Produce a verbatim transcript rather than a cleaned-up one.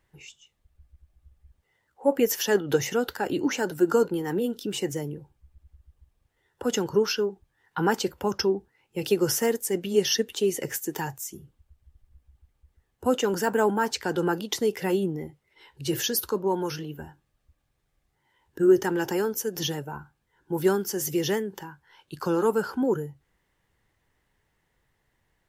Chłopiec wszedł do środka i usiadł wygodnie na miękkim siedzeniu. Pociąg ruszył, a Maciek poczuł, jak jego serce bije szybciej z ekscytacji. Pociąg zabrał Maćka do magicznej krainy, gdzie wszystko było możliwe. Były tam latające drzewa, mówiące zwierzęta i kolorowe chmury,